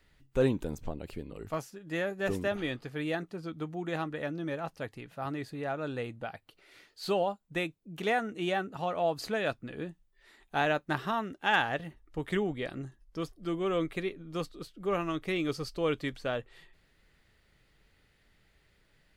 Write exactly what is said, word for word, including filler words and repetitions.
Hittar inte ens på andra kvinnor. Fast det, det stämmer ju inte, för egentligen så, då borde han bli ännu mer attraktiv, för han är ju så jävla laid back. Så det Glenn igen har avslöjat nu är att när han är på krogen, då, då, går, omkring, då går han omkring och så står det typ så här: